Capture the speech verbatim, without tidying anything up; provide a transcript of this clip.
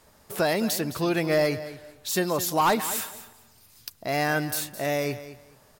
things, including a sinless life and a